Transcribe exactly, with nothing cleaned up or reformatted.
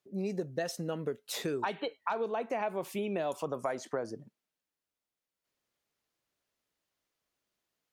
you need the best number two. I think I would like to have a female for the vice president.